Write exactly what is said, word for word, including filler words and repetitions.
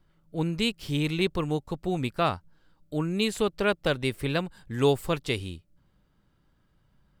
उं'दी खीरली प्रमुख भूमिका उन्नी सौ तरहत्तर दी फिल्म लोफर च ही।